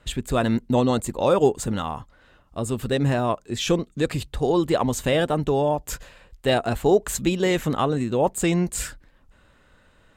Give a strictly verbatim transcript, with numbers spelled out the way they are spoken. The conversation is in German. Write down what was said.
Beispiel zu einem neunundneunzig Euro Seminar. Also von dem her ist schon wirklich toll, die Atmosphäre dann dort, der Erfolgswille von allen, die dort sind.